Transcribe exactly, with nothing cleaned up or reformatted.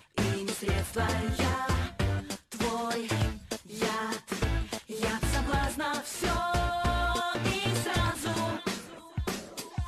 И не средство я, твой яд, яд соблазна, все.